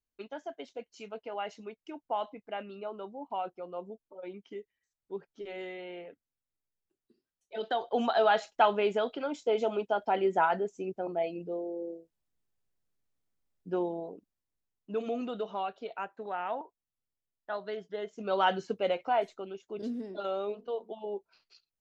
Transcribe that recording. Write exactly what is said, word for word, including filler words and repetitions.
muito essa perspectiva que eu acho muito que o pop, pra mim, é o novo rock, é o novo punk, porque eu, tão, uma, eu acho que talvez eu que não esteja muito atualizada, assim, também do, do, do mundo do rock atual, talvez desse meu lado super eclético, eu não escute uhum. tanto o,